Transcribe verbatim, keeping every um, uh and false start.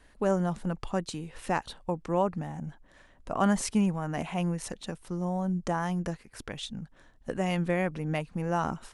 well enough on a podgy, fat or broad man, but on a skinny one they hang with such a forlorn, dying duck expression that they invariably make me laugh.